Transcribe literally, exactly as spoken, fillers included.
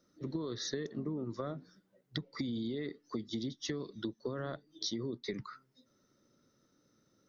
rwose ndumva dukwiye kugira icyo dukora cyihutirwa